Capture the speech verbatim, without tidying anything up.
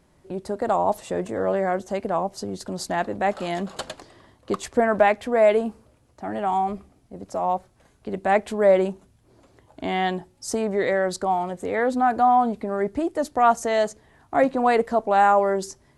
You took it off, showed you earlier how to take it off, so you're just going to snap it back in. Get your printer back to ready, turn it on if it's off, get it back to ready, and see if your error's gone. If the error's not gone, you can repeat this process, or you can wait a couple hours